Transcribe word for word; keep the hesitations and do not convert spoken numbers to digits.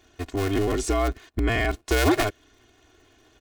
Warriors-zal, mert